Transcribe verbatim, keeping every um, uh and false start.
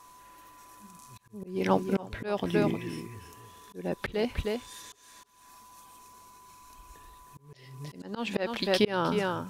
Vous voyez l'ampleur de, de la plaie. Et maintenant, je vais appliquer un, un,